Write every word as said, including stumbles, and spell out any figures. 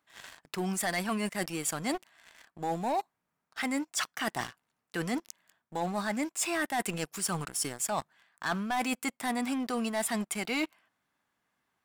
동사나 형용사뒤에서는 뭐뭐 하는 척하다 또는 뭐뭐 하는 체하다 등의 구성으로 쓰여서 앞말이 뜻하는 행동이나 상태를